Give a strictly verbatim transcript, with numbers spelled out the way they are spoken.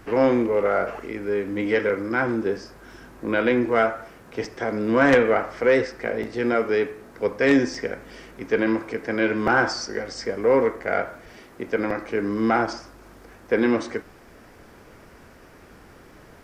Góngora y de Miguel Hernández, una lengua que está nueva, fresca y llena de potencia, y tenemos que tener más García Lorca, y tenemos que más, tenemos que